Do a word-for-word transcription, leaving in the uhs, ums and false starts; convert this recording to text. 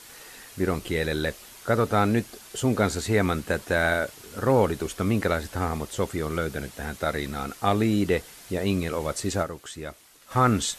viron kielelle. Katsotaan nyt sun kanssa hieman tätä roolitusta, minkälaiset hahmot Sofi on löytänyt tähän tarinaan. Alide ja Ingel ovat sisaruksia. Hans